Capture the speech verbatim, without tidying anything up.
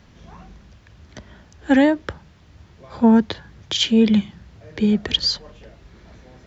рэп хот чили пеперс